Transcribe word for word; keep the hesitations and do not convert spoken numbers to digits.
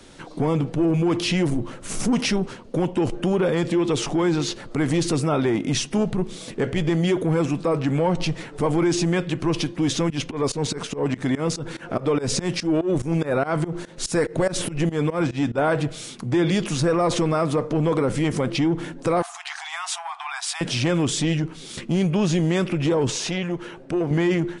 quando por motivo fútil, com tortura, entre outras coisas previstas na lei, estupro, epidemia com resultado de morte, favorecimento de prostituição e de exploração sexual de criança, adolescente ou vulnerável, sequestro de menores de idade, delitos relacionados à pornografia infantil, tráfico de criança ou adolescente, genocídio, induzimento de auxílio por meio